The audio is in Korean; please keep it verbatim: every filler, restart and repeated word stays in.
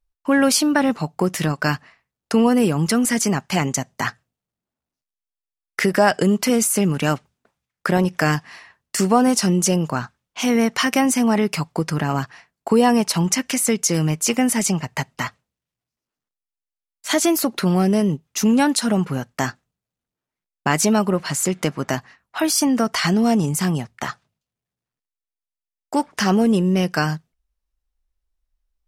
홀로 신발을 벗고 들어가 동원의 영정사진 앞에 앉았다. 그가 은퇴했을 무렵, 그러니까 두 번의 전쟁과 해외 파견 생활을 겪고 돌아와 고향에 정착했을 즈음에 찍은 사진 같았다. 사진 속 동원은 중년처럼 보였다. 마지막으로 봤을 때보다 훨씬 더 단호한 인상이었다. 꾹 담은 인매가